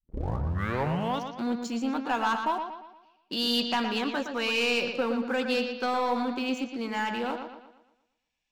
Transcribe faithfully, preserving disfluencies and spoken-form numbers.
Muchísimo trabajo y también pues fue, fue un proyecto multidisciplinario